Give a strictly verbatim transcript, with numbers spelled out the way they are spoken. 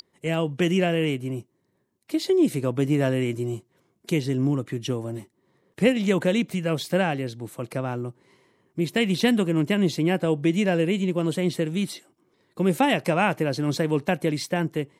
e a obbedire alle redini. Che significa obbedire alle redini? Chiese il mulo più giovane. Per gli eucalipti d'Australia, sbuffò il cavallo. Mi stai dicendo che non ti hanno insegnato a obbedire alle redini quando sei in servizio? Come fai a cavartela se non sai voltarti all'istante